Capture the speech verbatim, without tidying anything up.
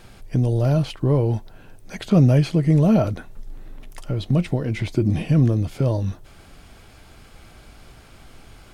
in the last row next to a nice-looking lad. I was much more interested in him than the film.